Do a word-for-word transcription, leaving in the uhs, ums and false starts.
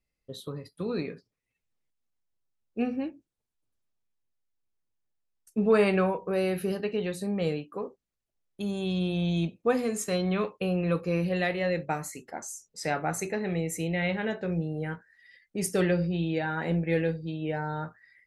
de sus estudios. Ujú. Bueno, eh, fíjate que yo soy médico y pues enseño en lo que es el área de básicas. O sea, básicas de medicina es anatomía, histología, embriología.